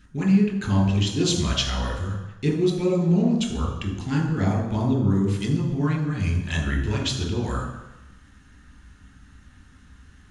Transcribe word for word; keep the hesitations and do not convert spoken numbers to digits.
When he had accomplished this much, however, it was but a moment's work to clamber out upon the roof in the pouring rain and replace the door.